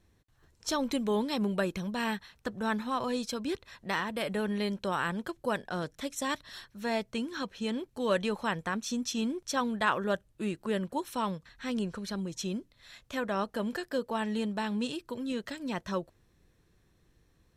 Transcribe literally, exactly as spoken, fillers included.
Trong tuyên bố ngày bảy tháng ba, tập đoàn Huawei cho biết đã đệ đơn lên tòa án cấp quận ở Texas về tính hợp hiến của điều khoản tám trăm chín mươi chín trong đạo luật ủy quyền quốc phòng hai nghìn không trăm mười chín. Theo đó, cấm các cơ quan liên bang Mỹ cũng như các nhà thầu